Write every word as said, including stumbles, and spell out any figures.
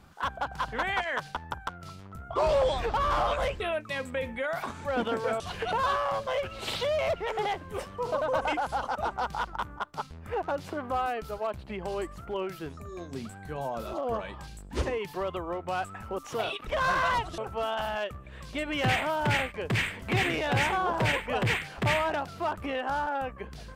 Come here. Oh, oh, what are you doing there, big girl? Brother, bro. Holy shit! I survived. I watched the whole explosion. Holy god, that's oh. bright. Hey, brother robot. What's up? Hey, god! Robot! Give me a hug! Give me a hug! I want a fucking hug!